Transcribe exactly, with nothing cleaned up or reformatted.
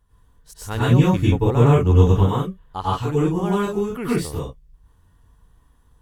স্থানীয় শিল্পকলাৰ গুণগত মান আশা কৰিব নোৱাৰাকৈ উৎকৃষ্ট।